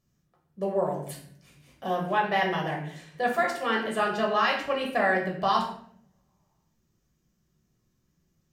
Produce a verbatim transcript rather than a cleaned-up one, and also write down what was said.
the world of One Bad Mother. The first one is on July twenty-third, the Boston